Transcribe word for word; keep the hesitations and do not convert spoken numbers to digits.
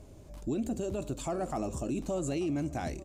وانت تقدر تتحرك على الخريطة زي ما انت عايز.